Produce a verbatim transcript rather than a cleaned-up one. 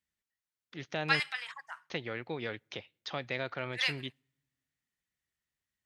일단은 빨리빨리 하자. 트 열고 열 개. 저 내가 그러면 그래, 그래. 준비